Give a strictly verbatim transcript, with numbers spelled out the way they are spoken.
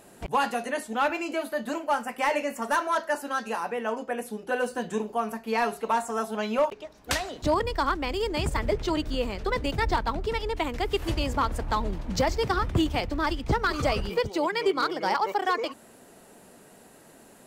वाह जज ने सुना भी नहीं, उसने जुर्म कौन सा किया है, लेकिन सजा मौत का सुना दिया। अबे लड़ू पहले सुनते लो उसने जुर्म कौन सा किया है, उसके बाद सजा सुनाइयो। नहीं, चोर ने कहा मैंने ये नए सैंडल चोरी किए हैं, तो मैं देखना चाहता हूँ कि मैं इन्हें पहनकर कितनी तेज भाग सकता हूँ। जज ने कहा ठीक है, तुम्हारी इच्छा मानी जाएगी। फिर चोर ने दिमाग लगाया और फर्राटे